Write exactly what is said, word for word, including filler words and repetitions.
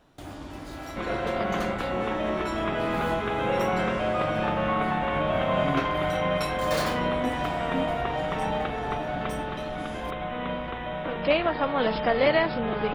Ok, bajamos la escalera y nos